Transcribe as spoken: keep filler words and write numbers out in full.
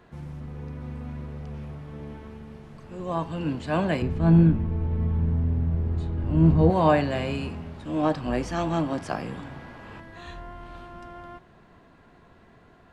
佢話佢唔想離婚，仲好愛你，仲話同你生翻個仔咯。